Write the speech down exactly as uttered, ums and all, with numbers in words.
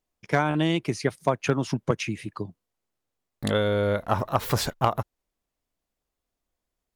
americane che si affacciano sul Pacifico. Eh, a, a, a,